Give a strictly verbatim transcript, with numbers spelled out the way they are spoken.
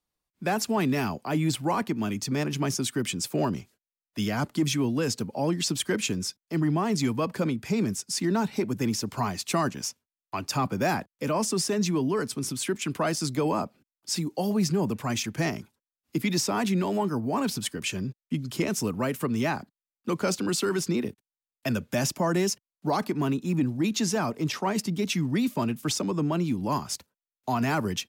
That's why now I use Rocket Money to manage my subscriptions for me. The app gives you a list of all your subscriptions and reminds you of upcoming payments so you're not hit with any surprise charges. On top of that, it also sends you alerts when subscription prices go up, so you always know the price you're paying. If you decide you no longer want a subscription, you can cancel it right from the app. No customer service needed. And the best part is, Rocket Money even reaches out and tries to get you refunded for some of the money you lost. On average,